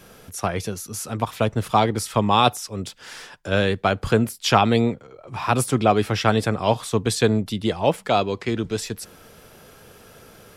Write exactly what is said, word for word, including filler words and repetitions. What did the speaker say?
zeigt. Es ist einfach vielleicht eine Frage des Formats und äh, bei Prince Charming hattest du, glaube ich, wahrscheinlich dann auch so ein bisschen die, die Aufgabe, okay, du bist jetzt